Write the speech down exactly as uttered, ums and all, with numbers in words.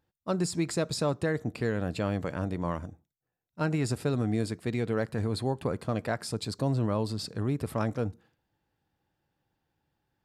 On this week's episode, Derek and Kieran are joined by Andy Morahan. Andy is a film and music video director who has worked with iconic acts such as Guns N' Roses, Aretha Franklin,